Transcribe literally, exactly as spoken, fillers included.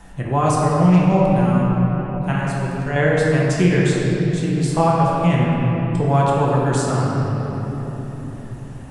It was her only hope now, as with prayers and tears she besought of him to watch over her son.